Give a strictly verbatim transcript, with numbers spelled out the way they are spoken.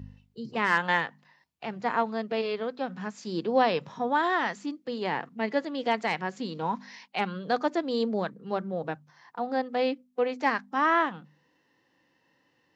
อีกอย่างอะแอมจะเอาเงินไปลดหย่อนภาษีด้วยเพราะว่าสิ้นปีอะมันก็จะมีการจ่ายภาษีเนาะแอมแล้วก็จะมีหมวดหมวดหมู่แบบเอาเงินไปบริจาคบ้าง